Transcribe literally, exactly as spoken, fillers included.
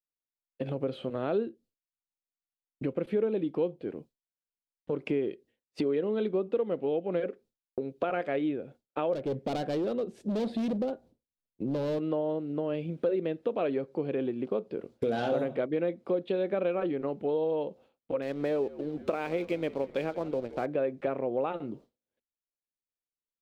En lo personal, yo prefiero el helicóptero, porque si voy en un helicóptero me puedo poner un paracaídas. Ahora, que el paracaídas no, no sirva, no, no, no es impedimento para yo escoger el helicóptero. Claro. Pero en cambio en el coche de carrera yo no puedo ponerme un traje que me proteja cuando me salga del carro volando.